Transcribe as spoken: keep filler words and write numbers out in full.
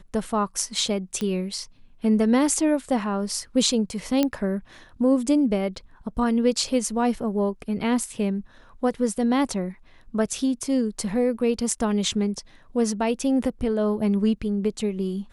The fox shed tears, and the master of the house, wishing to thank her, moved in bed, upon which his wife awoke and asked him what was the matter, but he too, to her great astonishment, was biting the pillow and weeping bitterly.